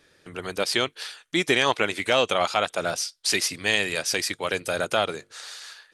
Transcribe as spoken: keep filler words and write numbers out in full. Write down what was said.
implementación y teníamos planificado trabajar hasta las seis y media, seis y cuarenta de la tarde.